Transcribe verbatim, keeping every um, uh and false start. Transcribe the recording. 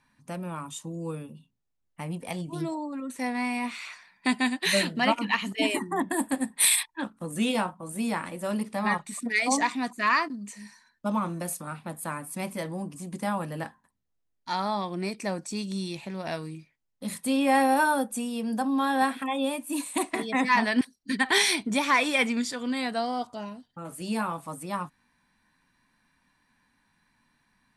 تامر عاشور، حبيب قلبي. قولوا له سماح. ملك بالظبط. الأحزان. فظيع فظيع، عايزه اقول لك تامر ما عاشور بتسمعيش أصلاً. أحمد سعد؟ طبعا بسمع احمد سعد، سمعتي الالبوم الجديد بتاعه ولا لا؟ اه، أغنية لو تيجي حلوة قوي. اختياراتي مدمره حياتي. هي فعلا. دي حقيقة، دي مش أغنية، ده واقع. فظيعه فظيعه.